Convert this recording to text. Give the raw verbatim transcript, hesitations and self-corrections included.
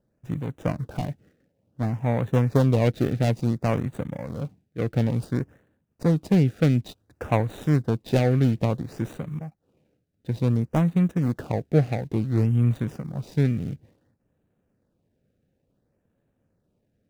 自己的状态，然后先先了解一下自己到底怎么了，有可能是这这一份考试的焦虑到底是什么？就是你担心自己考不好的原因是什么？是你